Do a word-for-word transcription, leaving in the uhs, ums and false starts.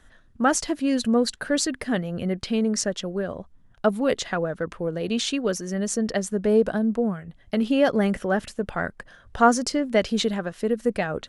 must have used most cursed cunning in obtaining such a will, of which, however, poor lady, she was as innocent as the babe unborn, and he at length left the park, positive that he should have a fit of the gout,